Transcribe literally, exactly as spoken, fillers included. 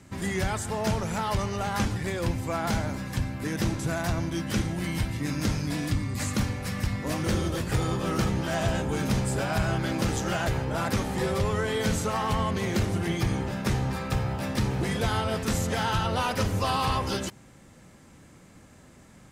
The asphalt howling like hellfire. There's no time to get weak in the knees. Under the cover of night, when the timing was right, like a furious army of three, we light up the sky like a father.